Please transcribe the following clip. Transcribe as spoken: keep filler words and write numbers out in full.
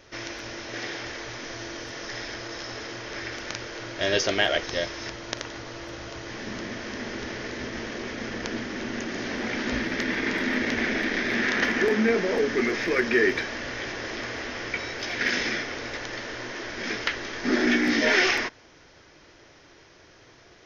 And there's a map right there. You'll never open the floodgate.